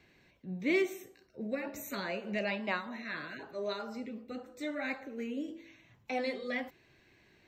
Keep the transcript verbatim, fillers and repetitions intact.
This website that I now have allows you to book directly, and it lets